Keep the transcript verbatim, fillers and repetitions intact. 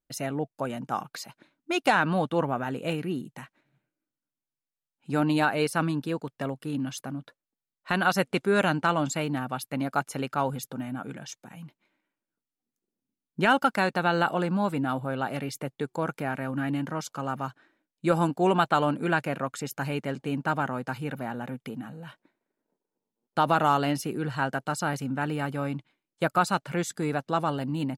sen lukkojen taakse. Mikään muu turvaväli ei riitä. Jonia ei Samin kiukuttelu kiinnostanut. Hän asetti pyörän talon seinää vasten ja katseli kauhistuneena ylöspäin. Jalkakäytävällä oli muovinauhoilla eristetty korkeareunainen roskalava, johon kulmatalon yläkerroksista heiteltiin tavaroita hirveällä rytinällä. Tavaraa lensi ylhäältä tasaisin väliajoin, ja kasat ryskyivät lavalle niin,